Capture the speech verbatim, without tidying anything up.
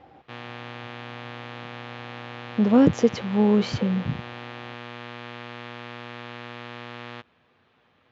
двадцать восемь